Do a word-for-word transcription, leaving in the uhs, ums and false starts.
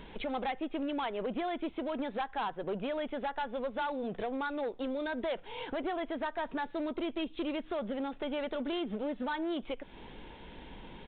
Причем, обратите внимание, вы делаете сегодня заказы, вы делаете заказы в Азаум, Травманол, Иммунодеф, вы делаете заказ на сумму три тысячи девятьсот девяносто девять рублей, вы звоните...